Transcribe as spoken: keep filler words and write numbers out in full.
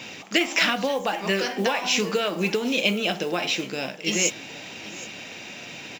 That's carbo, but the white sugar, we don't need any of the white sugar, is it?